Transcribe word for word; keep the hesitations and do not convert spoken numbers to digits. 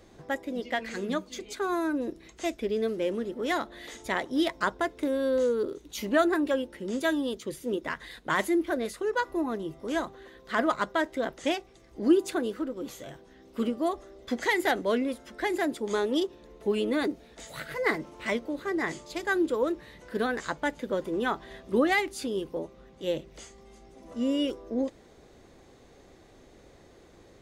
아파트니까 강력 추천해 드리는 매물이고요. 자, 이 아파트 주변 환경이 굉장히 좋습니다. 맞은편에 솔밭공원이 있고요. 바로 아파트 앞에 우이천이 흐르고 있어요. 그리고 북한산, 멀리 북한산 조망이 보이는 환한, 밝고 환한, 채광 좋은 그런 아파트거든요. 로얄층이고, 예, 이 우